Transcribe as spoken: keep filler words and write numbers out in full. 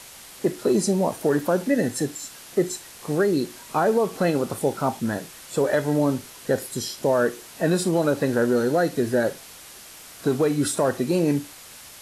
It plays in what, forty-five minutes. It's it's great. I love playing with the full complement, so everyone gets to start. And this is one of the things I really like, is that the way you start the game,